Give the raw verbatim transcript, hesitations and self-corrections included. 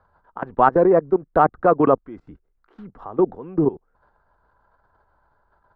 আজ বাজারে একদম টাটকা গোলাপ পেয়েছি, কি ভালো গন্ধ।